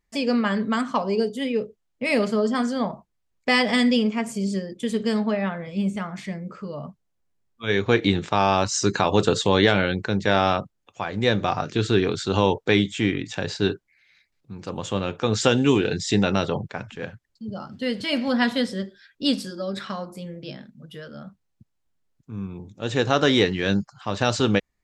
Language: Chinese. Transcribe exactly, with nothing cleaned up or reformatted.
是一个蛮蛮好的一个，就是有，因为有时候像这种 bad ending，它其实就是更会让人印象深刻。会会引发思考，或者说让人更加怀念吧。就是有时候悲剧才是，嗯，怎么说呢，更深入人心的那种感觉。是的，对，这一部它确实一直都超经典，我觉得。嗯，而且他的演员好像是没